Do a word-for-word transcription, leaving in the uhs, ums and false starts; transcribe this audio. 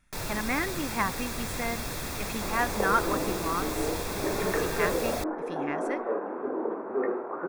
Can a man be happy, he said, if he has not what he wants? And is he happy if he has it?